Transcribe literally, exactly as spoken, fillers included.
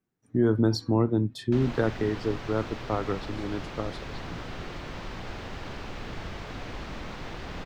You have missed more than two decades of rapid progress in image processing.